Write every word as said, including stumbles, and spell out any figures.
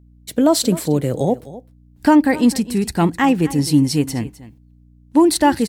belastingvoordeel op. Kankerinstituut kan eiwitten zien zitten. Woensdag is